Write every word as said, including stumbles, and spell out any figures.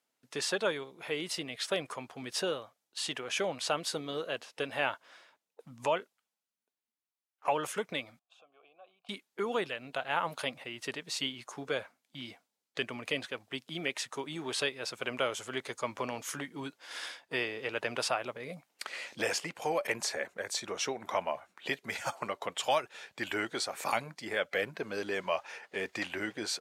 det sætter jo Haiti i en ekstremt kompromitteret situation, samtidig med, at den her vold avler flygtninge, som jo ender i de øvrige lande, der er omkring Haiti, det vil sige i Cuba, i den Dominikanske Republik, i Mexico, i U S A, altså for dem, der jo selvfølgelig kan komme på nogle fly ud, øh, eller dem, der sejler væk, ikke? Lad os lige prøve at antage, at situationen kommer lidt mere under kontrol. Det lykkedes at fange de her bandemedlemmer. Det lykkedes